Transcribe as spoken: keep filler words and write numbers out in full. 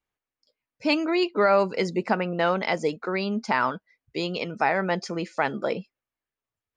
Pingree Grove is becoming known as a "green town", being environmentally friendly.